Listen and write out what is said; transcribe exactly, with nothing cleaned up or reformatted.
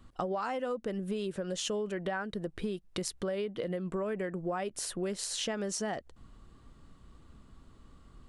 A wide-open V from the shoulder down to the peak displayed an embroidered white Swiss chemisette.